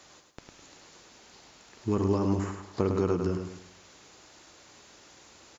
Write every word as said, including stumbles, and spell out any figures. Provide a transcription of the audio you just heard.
Варламов про города.